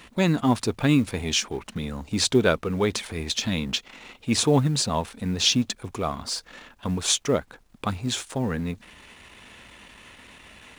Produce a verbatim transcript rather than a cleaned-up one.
When, after paying for his short meal, he stood up and waited for his change, he saw himself in the sheet of glass, and was struck by his foreign